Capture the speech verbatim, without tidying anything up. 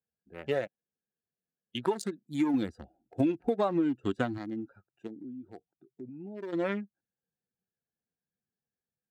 네. 예. 이것을 이용해서 공포감을 조장하는 각종 의혹 또 음모론을